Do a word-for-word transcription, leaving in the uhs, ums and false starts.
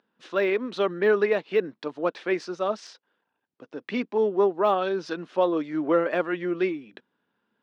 Flames are merely a hint of what faces us, but the people will rise and follow you wherever you lead.